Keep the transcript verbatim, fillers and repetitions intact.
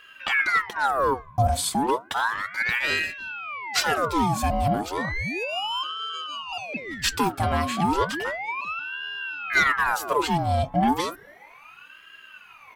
Szerokézen nie może. Sztyka ma się wrzutka. Stroszenie mówi.